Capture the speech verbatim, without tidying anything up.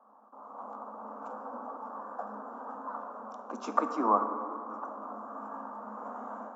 ты Чикатило.